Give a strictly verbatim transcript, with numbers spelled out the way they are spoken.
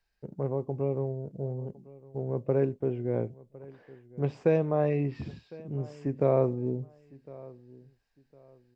Mas vale comprar um, um, um aparelho para jogar. Mas se é mais necessidade